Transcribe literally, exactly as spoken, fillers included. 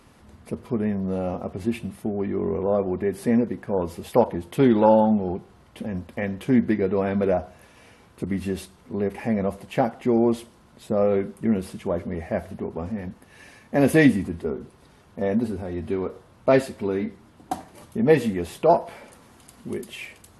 to put in uh, a position for your reliable dead centre because the stock is too long or and, and too big a diameter to be just left hanging off the chuck jaws. So you're in a situation where you have to do it by hand. And it's easy to do. And this is how you do it. Basically, you measure your stock, which